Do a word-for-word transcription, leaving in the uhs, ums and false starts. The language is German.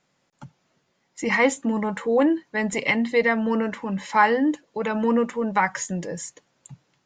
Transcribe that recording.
Sie heißt monoton, wenn sie entweder monoton fallend oder monoton wachsend ist.